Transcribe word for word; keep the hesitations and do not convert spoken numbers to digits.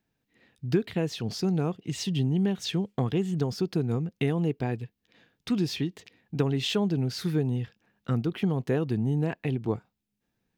Deux créations sonores issues d'une immersion en résidence autonome et en EHPAD. Tout de suite, Dans les champs de nos souvenirs, un documentaire de Nina Elbois.